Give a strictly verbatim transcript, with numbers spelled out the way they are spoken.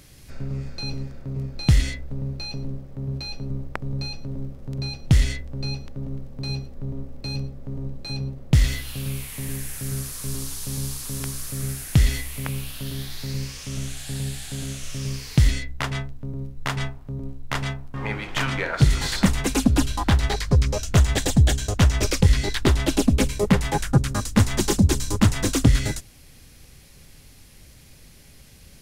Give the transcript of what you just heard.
Maybe two gases.